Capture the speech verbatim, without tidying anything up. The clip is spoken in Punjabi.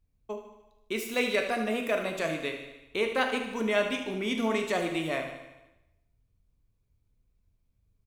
ਇਸ ਲਈ ਯਤਨ ਨਹੀਂ ਕਰਨੇ ਚਾਹੀਦੇ। ਇਹ ਤਾਂ ਇੱਕ ਬੁਨਿਆਦੀ ਉਮੀਦ ਹੋਣੀ ਚਾਹੀਦੀ ਹੈ।